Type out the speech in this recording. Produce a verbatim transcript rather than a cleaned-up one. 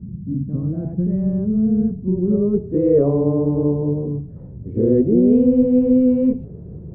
Quittant la terre pour l'océan, je dis